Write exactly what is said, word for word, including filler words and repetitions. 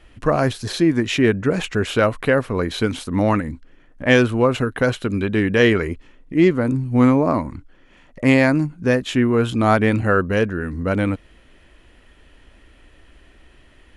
surprised to see that she had dressed herself carefully since the morning, as was her custom to do daily, even when alone, and that she was not in her bedroom, but in a